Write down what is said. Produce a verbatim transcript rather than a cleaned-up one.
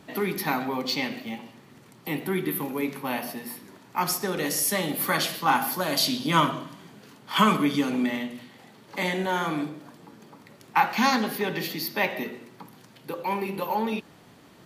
Three-time world champion in three different weight classes. I'm still that same fresh, fly, flashy, young, hungry young man. And um, I kind of feel disrespected. The only, the only